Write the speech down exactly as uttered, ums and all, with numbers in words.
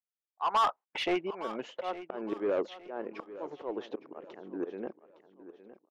Ama şey değil mi? Müstahak bence biraz. Yani çok fazla alıştırdılar kendilerini.